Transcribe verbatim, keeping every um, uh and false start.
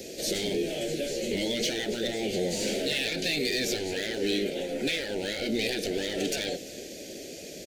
So, what, what y'all bring on for? Yeah, I think it's a rivalry. Not a rivalry. I mean, it has a rivalry type.